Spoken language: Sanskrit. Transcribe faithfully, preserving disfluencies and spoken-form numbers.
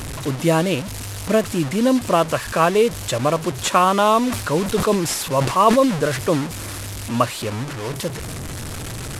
उद्याने प्रतिदिनं प्रातःकाले चमरपुच्छानां कौतुकं स्वभावं द्रष्टुं मह्यं रोचते।